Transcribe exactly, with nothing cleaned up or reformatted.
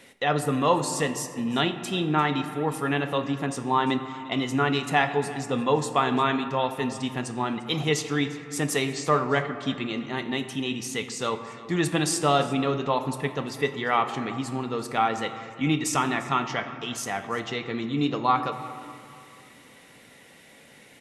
That was the most since nineteen ninety-four for an N F L defensive lineman, and his ninety-eight tackles is the most by a Miami Dolphins defensive lineman in history since they started record keeping in nineteen eighty-six. So dude has been a stud. We know the Dolphins picked up his fifth year option, but he's one of those guys that you need to sign that contract ASAP, right, Jake? I mean, you need to lock up